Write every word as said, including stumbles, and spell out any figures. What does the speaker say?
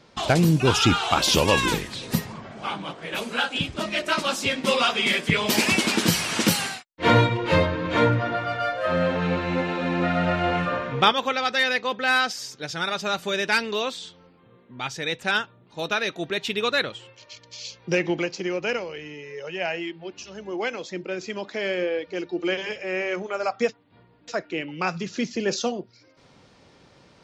Tangos y pasodobles. Vamos a esperar un ratito que estamos haciendo la dirección. Vamos con la batalla de coplas. La semana pasada fue de tangos. Va a ser esta, Jota, de cuplés chirigoteros. De cuplés chirigoteros. Y oye, hay muchos y muy buenos. Siempre decimos que, que el cuplé es una de las piezas que más difíciles son